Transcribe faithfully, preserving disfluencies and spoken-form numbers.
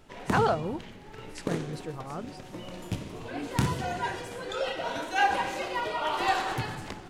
"Hello!" exclaimed Mister Hobbs.